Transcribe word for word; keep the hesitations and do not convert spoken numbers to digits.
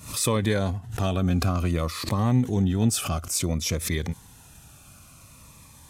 soll der Parlamentarier Spahn Unionsfraktionschef werden.